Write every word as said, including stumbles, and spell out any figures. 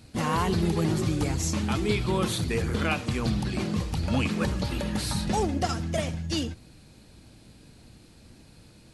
Muy buenos días. Amigos de Radio Ombligo, muy buenos días. Un, dos, tres y...